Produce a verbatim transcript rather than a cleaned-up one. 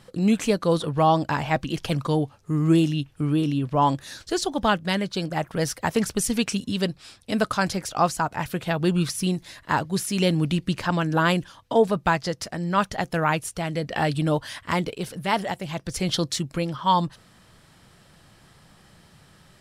nuclear goes wrong, uh, Happy, it can go really, really wrong. So let's talk about managing that risk. I think specifically even in the context of South Africa, where we've seen uh, Kusile and Modipi come online over budget and not at the right standard, uh, you know, and if that, I think, had potential to bring harm